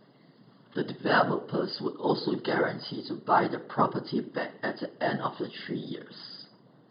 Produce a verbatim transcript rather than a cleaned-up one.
The developers would also guarantee to buy the property back at the end of the three years.